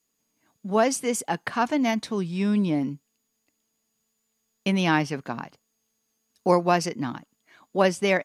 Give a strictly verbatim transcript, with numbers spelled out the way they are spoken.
Was this a covenantal union in the eyes of God? Or was it not? Was there